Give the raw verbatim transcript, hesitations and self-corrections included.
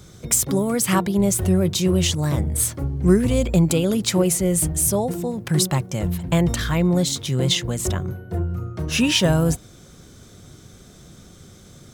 explores happiness through a Jewish lens, rooted in daily choices, soulful perspective, and timeless Jewish wisdom. She shows